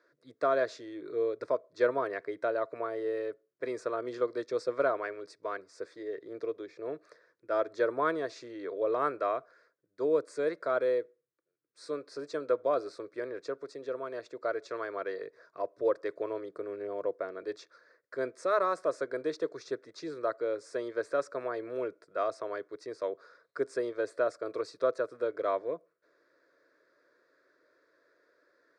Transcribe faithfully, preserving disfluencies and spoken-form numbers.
Italia și, de fapt, Germania, că Italia acum e prinsă la mijloc, deci o să vrea mai mulți bani să fie introduși, nu? Dar Germania și Olanda, două țări care sunt, să zicem, de bază, sunt pionieri. Cel puțin Germania știu că are cel mai mare aport economic în Uniunea Europeană. Deci, când țara asta se gândește cu scepticism dacă să investească mai mult, da, sau mai puțin, sau cât să investească într-o situație atât de gravă,